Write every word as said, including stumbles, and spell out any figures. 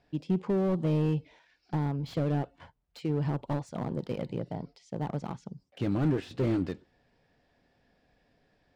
E T pool, they um, showed up to help also on the day of the event. So that was awesome. Kim, understand that